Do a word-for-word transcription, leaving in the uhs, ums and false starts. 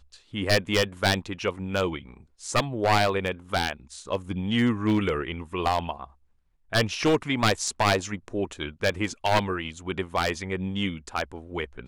he had the advantage of knowing some while in advance of the new ruler in Vlama, and shortly my spies reported that his armories were devising a new type of weapon.